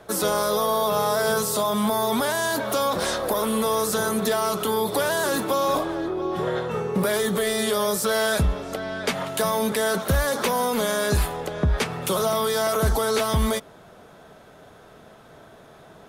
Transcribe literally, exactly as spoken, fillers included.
A esos momentos cuando sentía tu cuerpo, baby, yo sé que aunque esté con él, todavía recuerdas mi